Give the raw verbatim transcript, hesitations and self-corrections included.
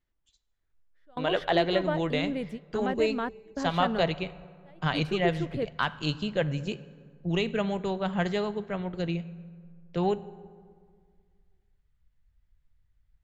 मतलब अलग अलग बोर्ड हैं, तो उनको एक समाप्त करके, हाँ इतनी डाइवर्सिटी, आप एक ही कर दीजिए, पूरा ही प्रमोट होगा, हर जगह को प्रमोट करिए तो वो